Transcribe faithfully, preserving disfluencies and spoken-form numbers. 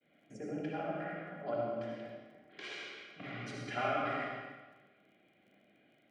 Sehr guten Tag und zum Tag